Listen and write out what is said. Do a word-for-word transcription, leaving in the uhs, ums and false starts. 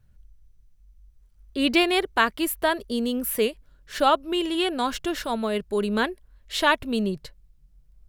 ইডেনের পাকিস্তান ইনিংসে সব মিলিয়ে নষ্ট সময়ের পরিমাণ ষাট মিনিট।